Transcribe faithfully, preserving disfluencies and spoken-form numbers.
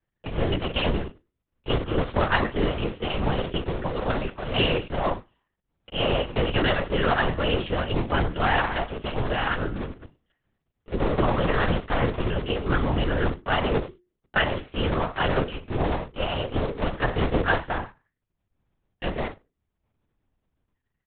Entonces ella, incluso antes de irse, bueno, el tipo un poco con el colegio, eh, desde que me refiero al colegio en cuanto a que tenga como una amistad, sino que más o menos los pares parecidos a lo que tú eh, encuentras en tu casa. ¿Verdad?